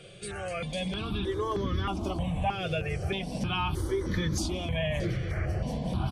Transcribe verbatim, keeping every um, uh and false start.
E benvenuti di nuovo in un'altra puntata di Free Traffic insieme